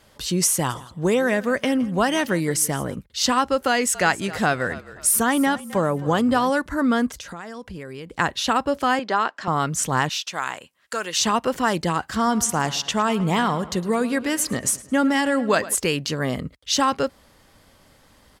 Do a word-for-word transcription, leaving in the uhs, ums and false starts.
You sell wherever and whatever you're selling. Shopify's got you covered. Sign up for a one dollar per month trial period at shopify.com slash try. Go to shopify.com slash try now to grow your business, no matter what stage you're in. Shopify.